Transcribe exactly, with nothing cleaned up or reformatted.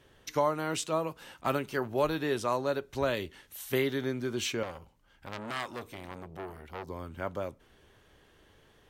car in Aristotle, I don't care what it is, I'll let it play, fade it into the show. And I'm not looking on the board. Hold on, how about...